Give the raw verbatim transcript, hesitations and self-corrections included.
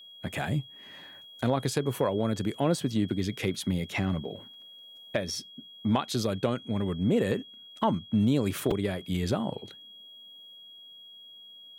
okay? And like I said before, I wanted to be honest with you because it keeps me accountable. As much as I don't want to admit it, I'm nearly forty-eight years old.